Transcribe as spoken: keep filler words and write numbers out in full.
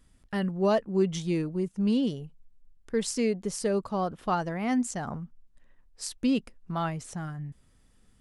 And what would you with me? Pursued the so-called Father Anselm. Speak, my son.